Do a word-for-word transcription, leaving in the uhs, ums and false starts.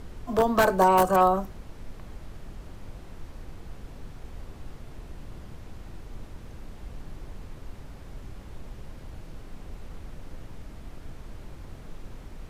bombardata.